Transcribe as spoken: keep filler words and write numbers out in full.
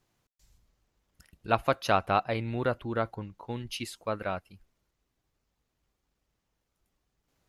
La facciata è in muratura con conci squadrati.